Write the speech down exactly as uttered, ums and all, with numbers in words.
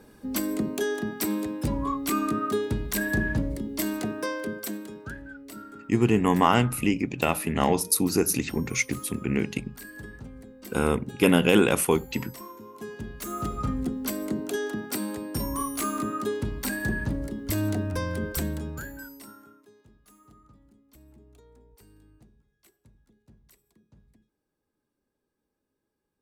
über den normalen Pflegebedarf hinaus zusätzliche Unterstützung benötigen. Äh, generell erfolgt die Be-